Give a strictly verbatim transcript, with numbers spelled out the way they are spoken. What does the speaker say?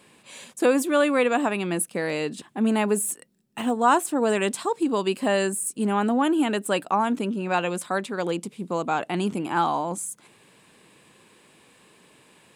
So I was really worried about having a miscarriage. I mean, I was at a loss for whether to tell people because, you know, on the one hand, it's like all I'm thinking about, it was hard to relate to people about anything else.